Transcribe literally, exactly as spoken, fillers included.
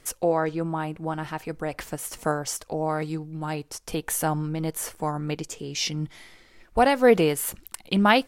or you might want to have your breakfast first, or you might take some minutes for meditation. Whatever it is. In my